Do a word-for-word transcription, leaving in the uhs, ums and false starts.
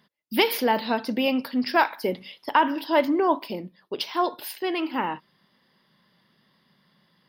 This led her to being contracted to advertise Norkin, which helps thinning hair.